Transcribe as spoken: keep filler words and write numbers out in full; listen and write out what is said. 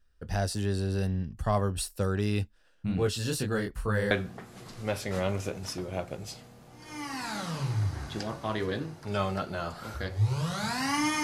passages is in Proverbs thirty, hmm. which is just a great prayer. Messing around with it and see what happens. Do you want audio in? No, not now. Okay.